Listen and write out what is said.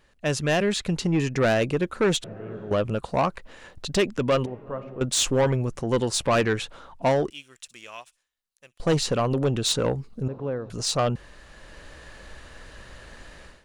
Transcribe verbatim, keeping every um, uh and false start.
As matters continue to drag, it occurs to me at eleven o'clock to take the bundle of brushwood swarming with the little spiders, all eager to be off, and place it on the windowsill in the glare of the sun.